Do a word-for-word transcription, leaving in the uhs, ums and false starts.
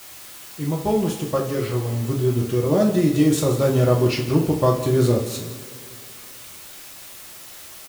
И мы полностью поддерживаем выдвинутую Ирландией идею создания рабочей группы по активизации.